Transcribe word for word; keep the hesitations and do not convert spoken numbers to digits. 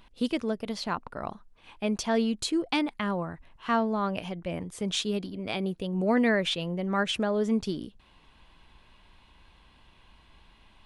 He could look at a shop girl and tell you to an hour how long it had been since she had eaten anything more nourishing than marshmallows and tea.